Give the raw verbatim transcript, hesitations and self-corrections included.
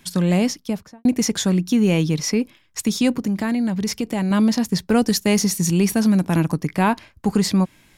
στολές και αυξάνει τη σεξουαλική διέγερση, στοιχείο που την κάνει να βρίσκεται ανάμεσα στις πρώτες θέσεις της λίστας με τα ναρκωτικά που χρησιμοποιούν.